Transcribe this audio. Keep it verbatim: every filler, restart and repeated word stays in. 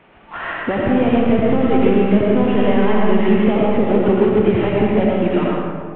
La signalisation de limitation générale de vitesse sur l'autoroute est facultative.